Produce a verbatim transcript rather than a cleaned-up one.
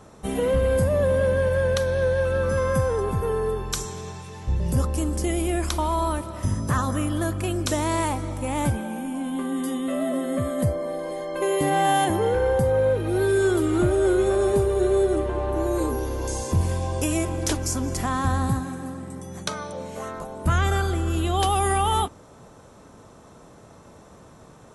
Look into your heart, I'll be looking back at you. Yeah. It took some time, but finally you're all